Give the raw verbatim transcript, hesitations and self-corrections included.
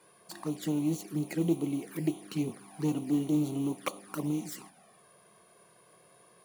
Culture is incredibly addictive. Their buildings look amazing.